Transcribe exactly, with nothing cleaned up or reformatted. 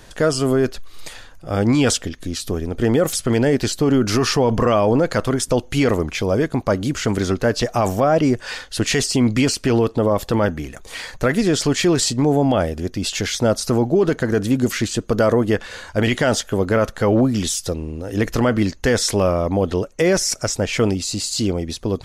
Рассказывает несколько историй. Например, вспоминает историю Джошуа Брауна, который стал первым человеком, погибшим в результате аварии с участием беспилотного автомобиля. Трагедия случилась седьмого мая две тысячи шестнадцатого года, когда двигавшийся по дороге американского городка Уилстон электромобиль Tesla Model S, оснащенный системой беспилотного